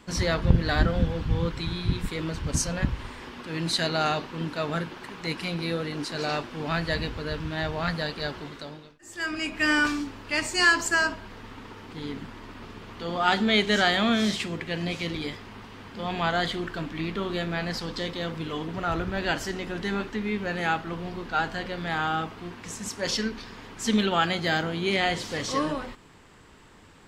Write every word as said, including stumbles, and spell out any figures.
से आपको मिला रहा हूँ, वो बहुत ही फेमस पर्सन है। तो इंशाल्लाह आप उनका वर्क देखेंगे और इंशाल्लाह आपको वहाँ जाके पता, मैं वहाँ जाके आपको बताऊँगा। अस्सलाम वालेकुम, कैसे हैं आप सब? ठीक, तो आज मैं इधर आया हूँ शूट करने के लिए। तो हमारा शूट कंप्लीट हो गया। मैंने सोचा कि अब व्लॉग बना लो। मैं घर से निकलते वक्त भी मैंने आप लोगों को कहा था कि मैं आपको किसी स्पेशल से मिलवाने जा रहा हूँ। ये है स्पेशल।